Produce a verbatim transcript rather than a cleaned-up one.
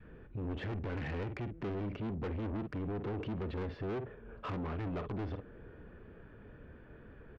مجھے ڈر ہے کہ تیل کی بڑھی ہوئی قیمتوں کی وجہ سے ہمارے نقد